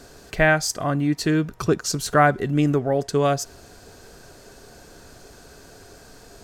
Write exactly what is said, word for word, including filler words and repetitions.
cast on YouTube. Click subscribe. It'd mean the world to us.